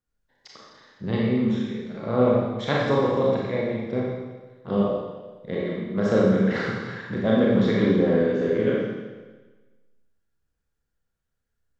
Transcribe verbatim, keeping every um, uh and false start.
ما هي دي المشكلة، اه مش عارف تظبط وقتك يعني وبتاع. اه يعني مثلا بت... بتقابلك مشاكل آه، زي كده؟